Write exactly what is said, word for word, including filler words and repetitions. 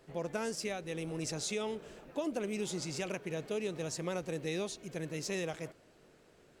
Importancia de la inmunización contra el virus incisional respiratorio entre la semana treinta y dos y treinta y seis de la gestación.